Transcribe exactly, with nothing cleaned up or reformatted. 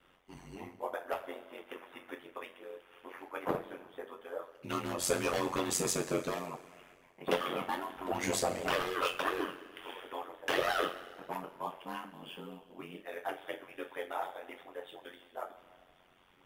Mmh. Bon, ben, alors, c'est une petite brique, euh, vous connaissez ce, cette hauteur? Non, non, Samira, vous connaissez cette hauteur? Bonjour, Samira. Bonjour, Samira. Bonsoir, bonjour. Oui, euh, Alfred Louis de Prémar, les fondations de l'islam.